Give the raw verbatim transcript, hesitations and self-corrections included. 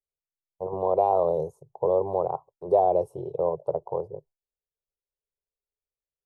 El morado es, color morado. Ya ahora sí, otra cosa.